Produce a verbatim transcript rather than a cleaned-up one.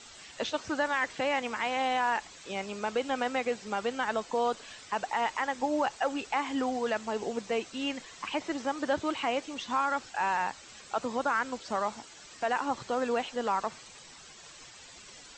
الشخص ده انا عارفاه، يعني معايا يعني ما بيننا ميموريز، ما بيننا علاقات، هبقى انا جوه قوي اهله لما يبقوا متضايقين احس بالذنب ده طول حياتي، مش هعرف اتغاضى عنه بصراحه. فلا، هختار الواحد اللي اعرفه.